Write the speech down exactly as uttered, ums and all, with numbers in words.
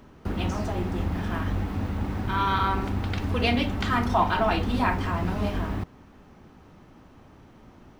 ยังต้องใจเย็นนะคะคุณเอ็มได้ทานของอร่อยที่อยากทานบ้างไหมคะ